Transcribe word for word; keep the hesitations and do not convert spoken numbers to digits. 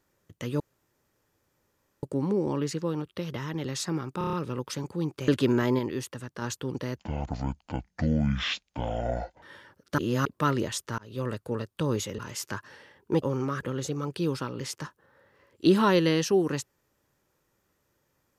että joku muu olisi voinut tehdä hänelle saman palveluksen kuin te. Jälkimmäinen ystävä taas tuntee tarvetta toistaa ja paljastaa jollekulle toisenlaista, mikä on mahdollisimman kiusallista. Ihailee suuresti